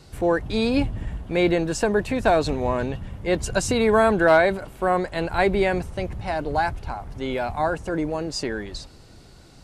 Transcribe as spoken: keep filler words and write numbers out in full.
For E, made in December two thousand one, it's a C D ROM drive from an I B M ThinkPad laptop, the uh, R thirty-one series.